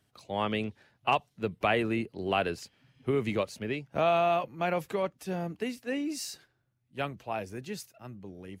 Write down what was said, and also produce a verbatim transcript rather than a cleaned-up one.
climbing up the Bailey ladders. Who have you got, Smithy? Uh, mate, I've got um, these these young players. They're just unbelievable.